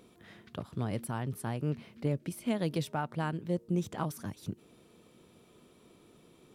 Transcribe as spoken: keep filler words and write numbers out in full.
Doch neue Zahlen zeigen, der bisherige Sparplan wird nicht ausreichen.